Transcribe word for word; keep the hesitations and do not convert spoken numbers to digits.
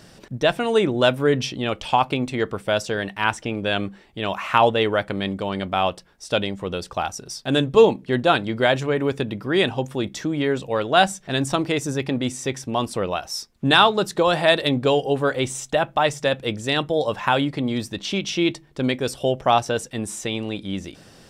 Definitely leverage, you know, talking to your professor and asking them, you know, how they recommend going about studying for those classes. And then boom, you're done. You graduated with a degree in hopefully two years or less. And in some cases, it can be six months or less. Now let's go ahead and go over a step-by-step example of how you can use the cheat sheet to make this whole process insanely easy.